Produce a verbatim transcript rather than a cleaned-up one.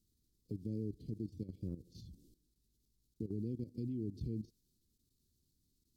a veil covers their hearts. But whenever anyone turns